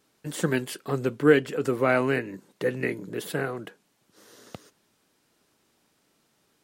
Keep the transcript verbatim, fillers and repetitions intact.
Instruments on the bridge of the violin, deadening the sound.